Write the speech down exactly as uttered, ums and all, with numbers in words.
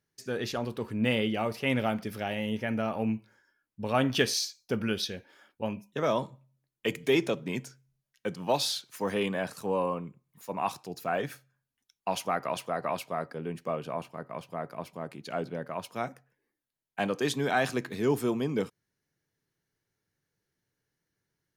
dan is je antwoord toch nee. Je houdt geen ruimte vrij in je agenda om brandjes te blussen. Want... Jawel, ik deed dat niet. Het was voorheen echt gewoon van acht tot vijf. Afspraken, afspraken, afspraken, lunchpauze, afspraken, afspraken, afspraken, iets uitwerken, afspraak. En dat is nu eigenlijk heel veel minder.